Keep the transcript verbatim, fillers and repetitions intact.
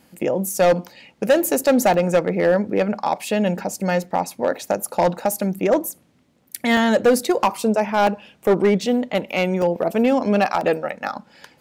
fields. So within system settings over here, we have an option in Customize ProsperWorks that's called Custom Fields. And those two options I had for region and annual revenue, I'm going to add in right now.